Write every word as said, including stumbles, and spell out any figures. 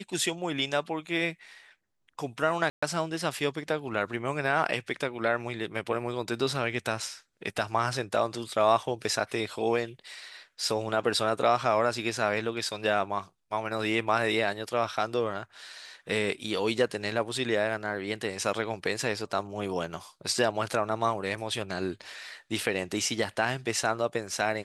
discusión muy linda porque comprar una casa es un desafío espectacular. Primero que nada, es espectacular, muy, li- me pone muy contento saber que estás, estás más asentado en tu trabajo, empezaste de joven, sos una persona trabajadora, así que sabes lo que son ya más, más o menos diez más de diez años trabajando, ¿verdad? Eh, y hoy ya tenés la posibilidad de ganar bien, tenés esa recompensa y eso está muy bueno. Eso ya muestra una madurez emocional diferente. Y si ya estás empezando a pensar en